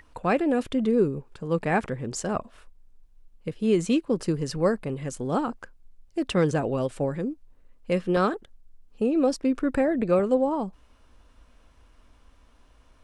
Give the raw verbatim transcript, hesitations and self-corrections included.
quite enough to do to look after himself. If he is equal to his work and has luck, it turns out well for him. If not, he must be prepared to go to the wall.